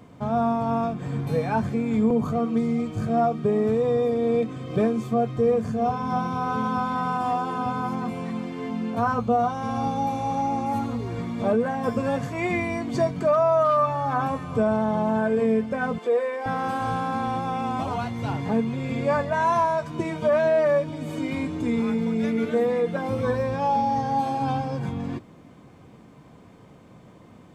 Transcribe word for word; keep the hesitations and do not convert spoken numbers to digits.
והחיוך המתחבא בין שפתיך, אבא, על הדרכים שכה אהבת לטפח. אני הלכתי וניסיתי לדבר